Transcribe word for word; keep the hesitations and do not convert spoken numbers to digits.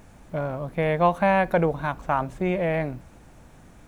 เออโอเคก็แค่กระดูกหักสามซี่เอง